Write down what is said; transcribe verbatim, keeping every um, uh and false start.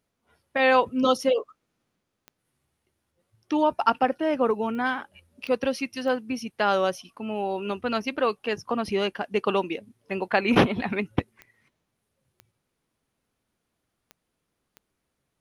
Pero no sé. Tú, ap aparte de Gorgona, ¿qué otros sitios has visitado? Así como, no, pues no así, pero que es conocido de, de Colombia. Tengo Cali en la mente.